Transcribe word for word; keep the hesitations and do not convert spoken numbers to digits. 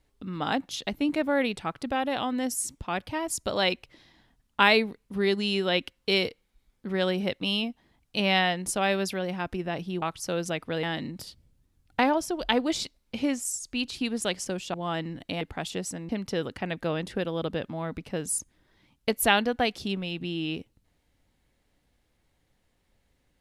much. I think I've already talked about it on this podcast, but like I really like it really hit me. And so I was really happy that he walked. So it was like really, and I also, I wish his speech, he was like so one and precious, and him to kind of go into it a little bit more, because it sounded like he maybe